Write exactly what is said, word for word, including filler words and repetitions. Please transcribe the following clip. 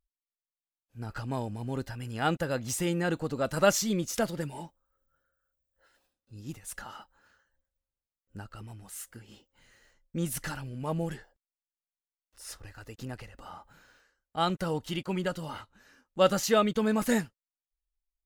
仲間を守るためにあんたが犠牲になることが正しい道だとでも？いいですか。仲間も救い、自らも守る。それができなければ、あんたを切り込みだとは私は認めません。